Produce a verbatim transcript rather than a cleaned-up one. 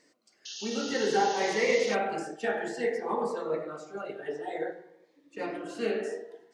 We looked at Isaiah chapter, chapter six. I almost sounded like an Australian. Isaiah chapter six.